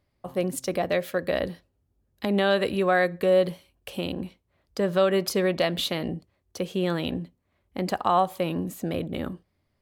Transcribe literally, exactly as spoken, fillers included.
all things together for good. I know that you are a good King, devoted to redemption, to healing, and to all things made new.